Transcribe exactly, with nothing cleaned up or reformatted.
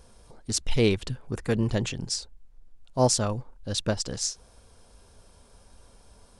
is paved with good intentions. Also, asbestos.